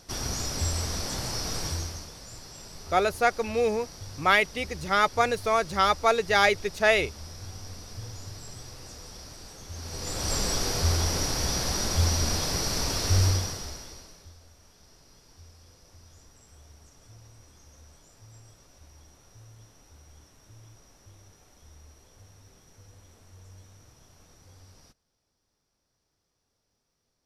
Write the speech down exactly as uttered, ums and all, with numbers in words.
कलशक मुँह माटिक झाँपनसँ झाँपल जाइत छै।